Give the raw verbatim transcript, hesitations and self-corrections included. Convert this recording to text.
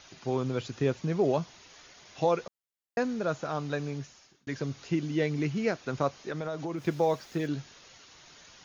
på universitetsnivå. Har ändrats anläggnings liksom tillgängligheten? För att jag menar, går du tillbaks till